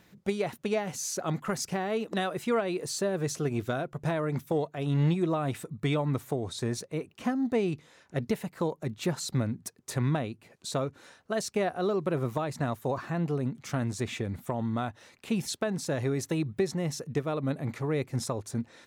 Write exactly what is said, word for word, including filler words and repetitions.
B F B S, I'm Chris Kay. Now, if you're a service leaver preparing for a new life beyond the forces, it can be a difficult adjustment to make. So let's get a little bit of advice now for handling transition from uh, Keith Spencer, who is the Business Development and Career Consultant